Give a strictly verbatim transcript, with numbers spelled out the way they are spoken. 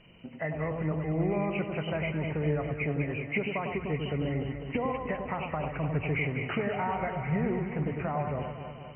and open up loads of professional career opportunities, just like it did for me. Don't get passed by the competition. Create art that you can be proud of.